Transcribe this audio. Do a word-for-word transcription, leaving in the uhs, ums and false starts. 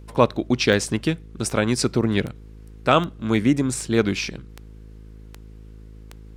вкладку «Участники» на странице турнира. Там мы видим следующее.